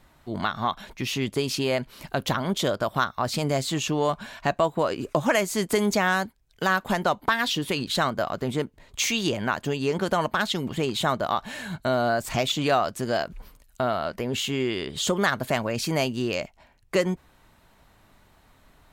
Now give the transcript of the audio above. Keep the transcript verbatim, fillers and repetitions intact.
嘛哈，就是这些呃长者的话哦，现在是说还包括哦，后来是增加拉宽到八十岁以上的哦，等于是趋严了，就是严格到了八十五岁以上的啊，呃，才是要这个呃，等于是收纳的范围，现在也跟